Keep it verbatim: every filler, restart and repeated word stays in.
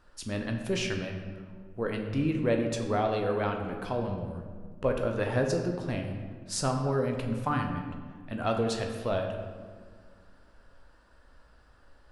and fishermen were indeed ready to rally around McCollumore, but of the heads of the clan, some were in confinement and others had fled.